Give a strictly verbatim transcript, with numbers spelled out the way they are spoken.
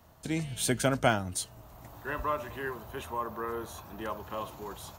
six hundred pounds. Grant Broderick here with the Fishwater Bros and Diablo Paddle Sports.